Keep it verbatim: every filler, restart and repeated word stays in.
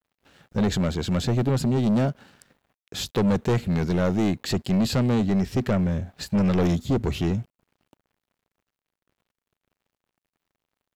Δεν έχει σημασία. Σημασία έχει ότι είμαστε μια γενιά στο μετέχνιο. Δηλαδή, ξεκινήσαμε, γεννηθήκαμε στην αναλογική εποχή.